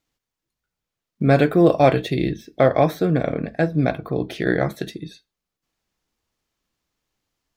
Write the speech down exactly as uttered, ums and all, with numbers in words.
Medical oddities are also known as medical curiosities.